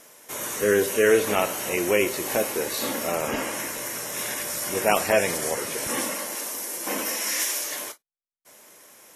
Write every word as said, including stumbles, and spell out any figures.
There is there is not a way to cut this uh, without having a water jet.